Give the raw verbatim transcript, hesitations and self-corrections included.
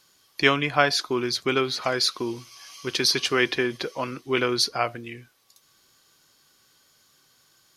The only high school is Willows High School, which is situated on Willows Avenue.